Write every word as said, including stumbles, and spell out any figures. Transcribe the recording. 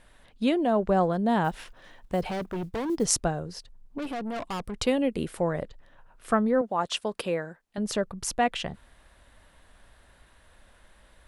You know well enough that had we been disposed, we had no opportunity for it, from your watchful care and circumspection.